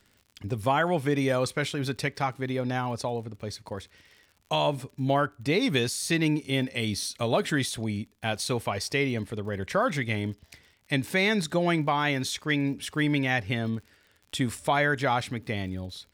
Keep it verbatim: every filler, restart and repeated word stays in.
the viral video, especially it was a TikTok video now, it's all over the place, of course, of Mark Davis sitting in a, a luxury suite at SoFi Stadium for the Raider-Charger game, and fans going by and scream, screaming at him to fire Josh McDaniels,